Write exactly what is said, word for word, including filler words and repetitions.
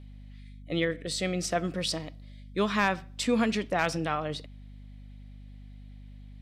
and you're assuming seven percent, you'll have two hundred thousand dollars